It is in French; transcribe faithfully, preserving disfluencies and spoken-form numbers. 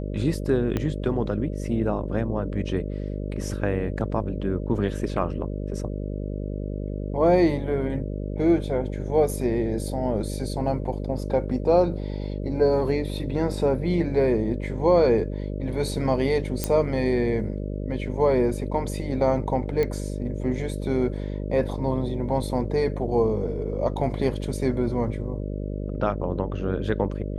Juste, euh, juste demande à lui s'il a vraiment un budget qui serait capable de couvrir ces charges-là. C'est ça. Ouais, il, euh, il peut, tu tu vois, c'est son, c'est son importance capitale. Il euh, réussit bien sa vie, il, est- tu vois, euh, il veut se marier, tout ça, mais, mais tu vois, euh, c'est comme s'il a un complexe. Il veut juste euh, être dans une bonne santé pour euh, accomplir tous ses besoins, tu vois. D'accord, donc je- j'ai compris.